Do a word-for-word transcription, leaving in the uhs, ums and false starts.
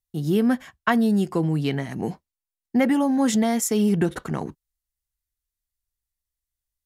Jim ani nikomu jinému. Nebylo možné se jich dotknout.